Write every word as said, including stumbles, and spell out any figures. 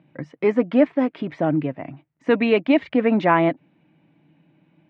is a gift that keeps on giving. So be a gift-giving giant